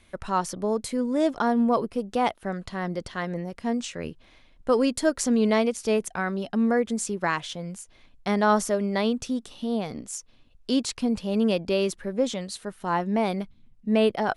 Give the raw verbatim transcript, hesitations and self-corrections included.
possible to live on what we could get from time to time in the country, but we took some United States Army emergency rations and also ninety cans, each containing a day's provisions for five men, made up